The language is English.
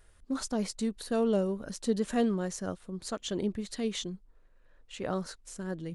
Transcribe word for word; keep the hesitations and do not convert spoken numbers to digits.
"Must I stoop so low as to defend myself from such an imputation?" she asked sadly.